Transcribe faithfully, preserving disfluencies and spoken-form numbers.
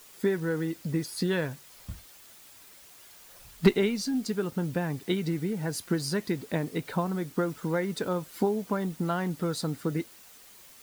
February this year. The Asian Development Bank A D B has projected an economic growth rate of four point nine percent for the